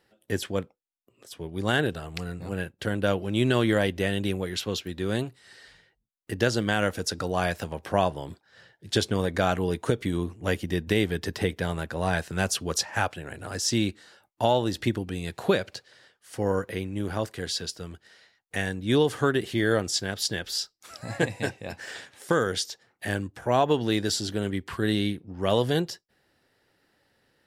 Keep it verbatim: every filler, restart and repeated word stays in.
it's what that's what we landed on when yeah. when it turned out, when you know your identity and what you're supposed to be doing, it doesn't matter if it's a Goliath of a problem. Just know that God will equip you like he did David to take down that Goliath. And that's what's happening right now. I see all these people being equipped for a new healthcare system. And you'll have heard it here on Snap Snips yeah. first. And probably this is going to be pretty relevant